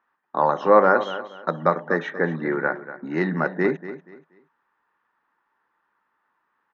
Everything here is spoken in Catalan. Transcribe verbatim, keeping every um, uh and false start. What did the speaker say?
Aleshores, adverteix que el llibre i ell mateix